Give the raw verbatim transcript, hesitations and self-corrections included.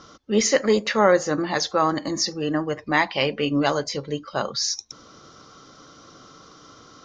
Recently tourism has grown in Sarina with Mackay being relatively close.